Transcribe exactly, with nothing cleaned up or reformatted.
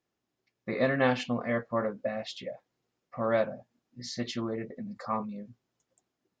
The international airport of Bastia, Porretta, is situated in the commune.